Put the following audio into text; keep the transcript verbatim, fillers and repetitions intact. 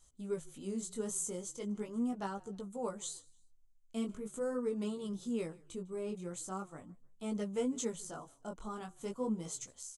You refuse to assist in bringing about the divorce, and prefer remaining here to brave your sovereign and avenge yourself upon a fickle mistress.